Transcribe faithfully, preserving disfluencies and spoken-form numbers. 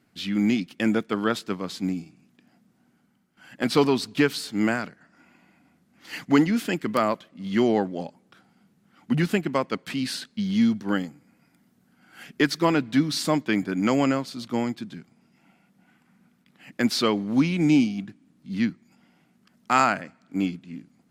is unique and that the rest of us need. And so those gifts matter. When you think about your walk, when you think about the peace you bring, it's going to do something that no one else is going to do. And so we need you. I need you.